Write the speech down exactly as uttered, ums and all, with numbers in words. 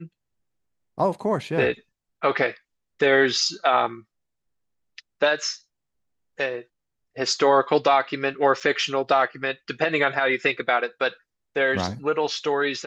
Oh, of course, yeah. That, okay, there's um, that's a historical document or fictional document, depending on how you think about it. But there's right. little stories